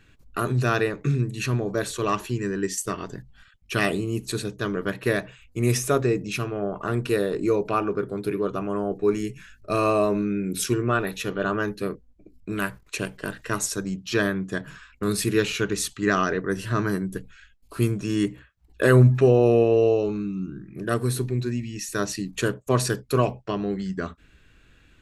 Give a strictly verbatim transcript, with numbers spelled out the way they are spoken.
andare, diciamo, verso la fine dell'estate, cioè inizio settembre, perché in estate, diciamo, anche io parlo per quanto riguarda Monopoli, ehm, sul mare c'è veramente una, cioè, carcassa di gente, non si riesce a respirare praticamente, quindi è un po', mh, da questo punto di vista, sì, cioè forse è troppa movida.